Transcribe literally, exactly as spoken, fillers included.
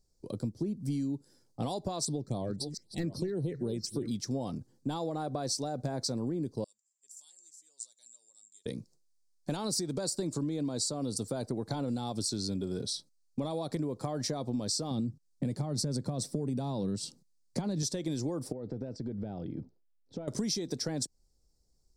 a complete view on all possible cards and clear hit rates for each one. Now when I buy slab packs on Arena Club, it finally feels like I know what I'm getting. And honestly, the best thing for me and my son is the fact that we're kind of novices into this. When I walk into a card shop with my son and a card says it costs forty dollars, kind of just taking his word for it that that's a good value. So I appreciate the transparency.